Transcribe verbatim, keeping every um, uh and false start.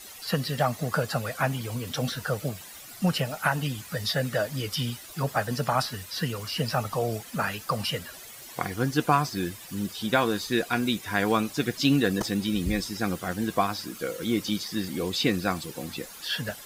甚至让顾客成为安利永远忠实客户。目前安利本身的业绩有 百分之八十 是由线上的购物来贡献的。百分之八十，你提到的是安利台湾这个惊人的成绩里面，事实上有 百分之八十 的业绩是由线上所贡献。是的。